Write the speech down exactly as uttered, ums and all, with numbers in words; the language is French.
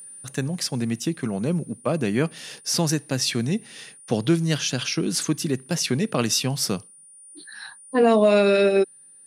certainement qui sont des métiers que l'on aime ou pas d'ailleurs, sans être passionné. Pour devenir chercheuse, faut-il être passionné par les sciences ? Alors, euh,